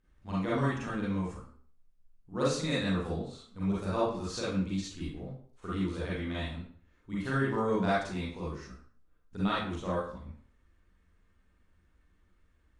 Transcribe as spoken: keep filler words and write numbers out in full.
Montgomery turned him over, resting at intervals, and with the help of the seven beast people, for he was a heavy man, we carried Moreau back to the enclosure. The night was darkling.